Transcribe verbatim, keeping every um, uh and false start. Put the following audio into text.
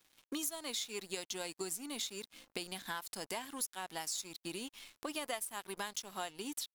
میزان شیر یا جایگزین شیر بین هفت تا ده روز قبل از شیرگیری باید از تقریباً چهار لیتر